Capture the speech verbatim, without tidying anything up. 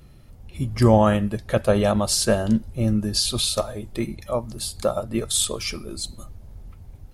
He joined Katayama-sen in the Society of the Study of Socialism.